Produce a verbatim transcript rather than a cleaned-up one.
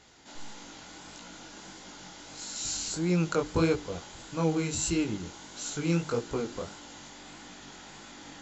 свинка пеппа новые серии свинка пеппа